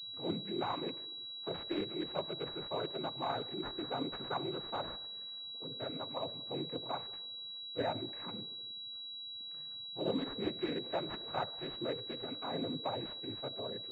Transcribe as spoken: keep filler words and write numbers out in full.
Und damit versteht Eva, das ist heute nochmal insgesamt zusammengefasst und dann nochmal auf den Punkt gebracht werden kann. Worum es mir geht, ganz praktisch, möchte ich an einem Beispiel verdeutlichen.